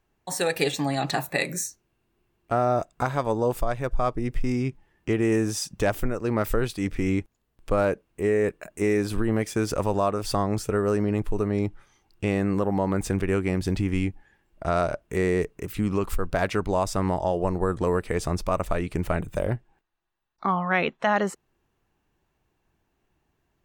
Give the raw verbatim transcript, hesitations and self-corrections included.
Also occasionally on Tough Pigs. Uh, I have a lo-fi hip-hop E P. It is definitely my first E P, but it is remixes of a lot of songs that are really meaningful to me in little moments in video games and T V. Uh, it, if you look for Badger Blossom, all one word, lowercase, on Spotify, you can find it there. All right, that is